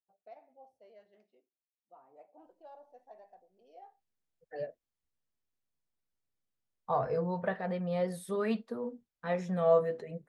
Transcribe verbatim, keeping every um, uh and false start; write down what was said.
pego você e a gente vai. Aí, quando, que hora você sai da academia? É. Ó, eu vou pra academia às oito, às nove eu tô em